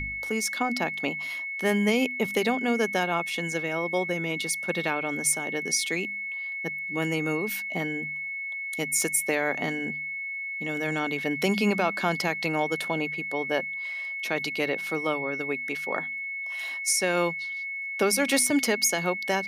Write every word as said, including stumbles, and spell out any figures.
please contact me. Then they, if they don't know that that option's available, they may just put it out on the side of the street at, when they move, and it sits there, and you know they're not even thinking about contacting all the twenty people that tried to get it for lower the week before. So those are just some tips. I hope that